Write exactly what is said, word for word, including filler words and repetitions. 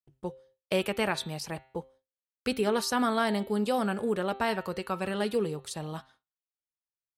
eikä teräsmiesreppu. Piti olla samanlainen kuin Joonan uudella päiväkotikaverilla Juliuksella.